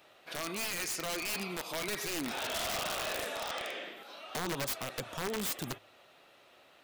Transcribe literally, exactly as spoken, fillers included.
All of us are opposed to the